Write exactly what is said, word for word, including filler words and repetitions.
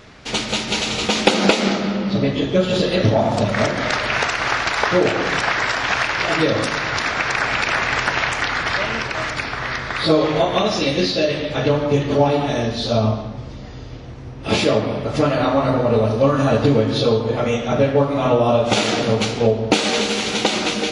这边就就是 étroite, hein? Oh, bien. So honestly, in this setting, I don't get quite as um, a show. I'm trying to. I want everyone to like learn how to do it. So I mean, I've been working on a lot of you know, little